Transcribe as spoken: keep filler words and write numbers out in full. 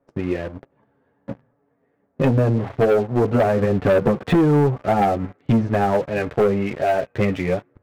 the end. And then we'll we'll dive into book two. Um, he's now an employee at Pangea,